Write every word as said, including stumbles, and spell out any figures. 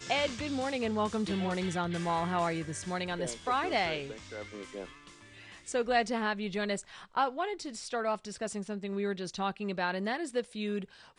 Ed, good morning and welcome to Mornings on the Mall. How are you this morning on this Friday? Thanks for having me again. So glad to have you join us. I uh, wanted to start off discussing something we were just talking about, and that is the feud